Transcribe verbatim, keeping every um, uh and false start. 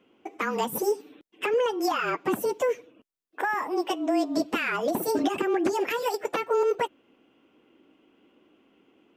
Tahu gak sih? Kamu lagi apa sih tuh? Kok ngikat duit di tali sih? Udah kamu diem, ayo ikut aku ngumpet.